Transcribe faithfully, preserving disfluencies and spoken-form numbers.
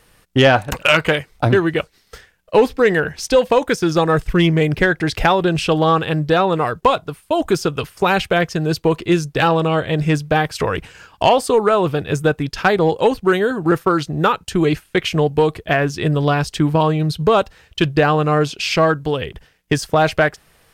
Yeah. Okay, I'm... here we go. Oathbringer still focuses on our three main characters, Kaladin, Shallan, and Dalinar, but the focus of the flashbacks in this book is Dalinar and his backstory. Also relevant is that the title, Oathbringer, refers not to a fictional book as in the last two volumes, but to Dalinar's Shardblade. His flashbacks